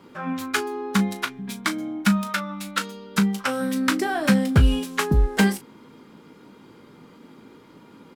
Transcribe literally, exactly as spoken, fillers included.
Underneath